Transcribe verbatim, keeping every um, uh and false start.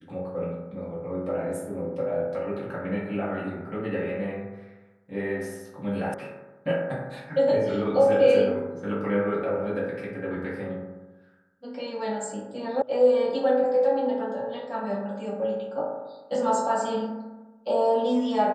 como que bueno, mejor me voy para este, me voy para, para el otro. En cambio, en la religión creo que ya viene, es como en la... Eso lo, Ok, se, se lo, se lo pone a uno desde, peque- desde muy pequeño. ok, bueno, sí, tienes razón. Eh, igual creo que también de pronto en el cambio de partido político es más fácil eh, lidiar